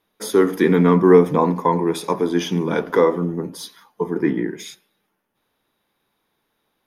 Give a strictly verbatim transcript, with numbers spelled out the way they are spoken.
Served in a number of non-Congress opposition-led governments over the years.